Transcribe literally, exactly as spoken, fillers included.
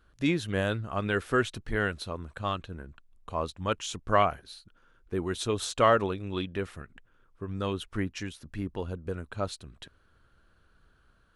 These men, on their first appearance on the continent, caused much surprise. They were so startlingly different from those preachers the people had been accustomed to.